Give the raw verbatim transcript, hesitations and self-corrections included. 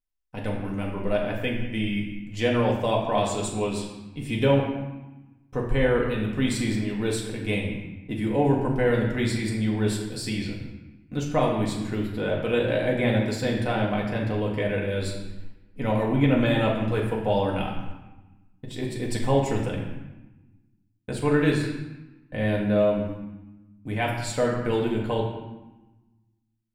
I don't remember, but I, I think the general thought process was if you don't prepare in the preseason, you risk a game. If you over-prepare in the preseason, you risk a season. There's probably some truth to that, but again, at the same time, I tend to look at it as, you know, are we going to man up and play football or not? It's it's, it's a culture thing. That's what it is. And um, we have to start building a cult.